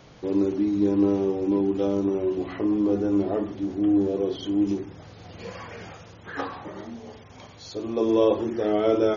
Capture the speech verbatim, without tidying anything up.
ونبينا ومولانا محمدا عبده ورسوله صلى الله تعالى